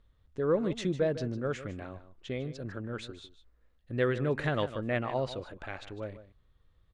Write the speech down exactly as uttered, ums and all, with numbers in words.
There were only two beds in the nursery now, Jane's and her nurse's, and there was no kennel, for Nana also had passed away.